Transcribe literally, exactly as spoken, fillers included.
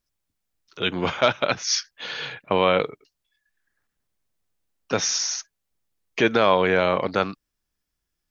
irgendwas. Aber das, genau, ja. Und dann